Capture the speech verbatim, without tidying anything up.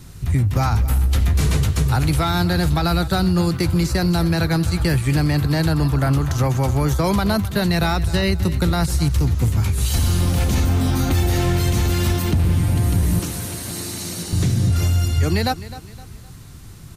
Cuba. Ary ny vahandrany avy malalatra no teknisianina miaraka amintsika Juina Miandrinena no mbola n'olotro zao vaovao izao manantitra ny araha aby izay tompoko lahy sy tompoko vavy. Eo amin'ny